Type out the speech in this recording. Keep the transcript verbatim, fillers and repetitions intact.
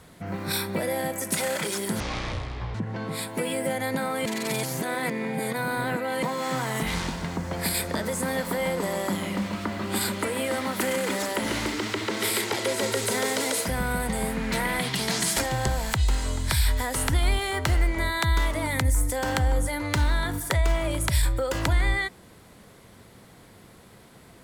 What I have to tell you? Well, you gotta know you made sign in our war. Love is not a failure, but you are my failure. I guess that the time is gone and I can't stop. I sleep in the night and the stars in my face, but when